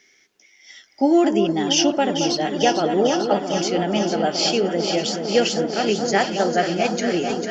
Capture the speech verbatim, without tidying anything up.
Coordina, supervisa i avalua el funcionament de l'Arxiu de Gestió Centralitzat del Gabinet Jurídic.